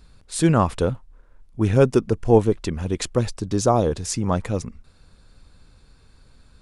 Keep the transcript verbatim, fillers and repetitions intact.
Soon after, we heard that the poor victim had expressed a desire to see my cousin.